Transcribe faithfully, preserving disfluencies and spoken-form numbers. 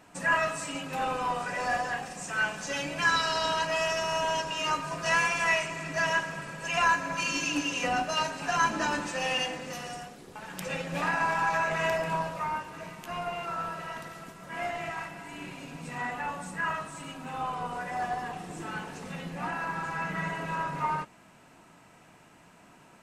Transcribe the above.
San Signore, San Gennaro, mia potente, ti avvia per tanta gente. Gennare lo protettore, reattice lo San Signore, San Gennaro.